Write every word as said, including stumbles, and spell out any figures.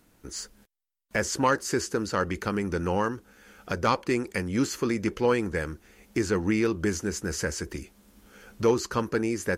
As smart systems are becoming the norm, adopting and usefully deploying them is a real business necessity. Those companies that